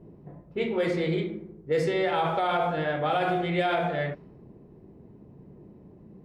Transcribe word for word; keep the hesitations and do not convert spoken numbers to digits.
ठीक वैसे ही जैसे आपका बालाजी मीडिया